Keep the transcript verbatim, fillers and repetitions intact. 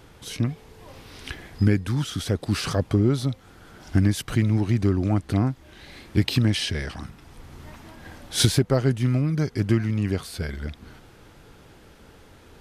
mais doux sous sa couche râpeuse, un esprit nourri de lointain et qui m'est cher. Se séparer du monde et de l'universel.